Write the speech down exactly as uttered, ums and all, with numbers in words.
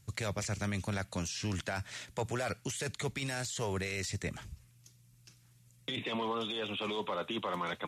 qué va a pasar también con la consulta popular. ¿Usted qué opina sobre ese tema? Cristian, muy buenos días. Un saludo para ti, para María